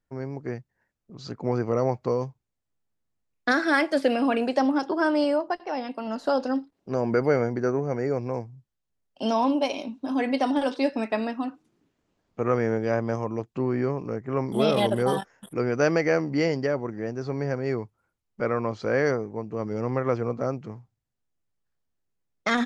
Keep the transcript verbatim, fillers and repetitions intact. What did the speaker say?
lo mismo que, o sea, como si fuéramos todos. Ajá, entonces mejor invitamos a tus amigos para que vayan con nosotros. No, hombre, pues me invita a tus amigos, no. No, hombre, mejor invitamos a los tuyos que me caen mejor. Pero a mí me caen mejor los tuyos. No es que los, bueno, los míos, Mierda. los míos también me caen bien ya, porque obviamente son mis amigos. Pero no sé, con tus amigos no me relaciono tanto.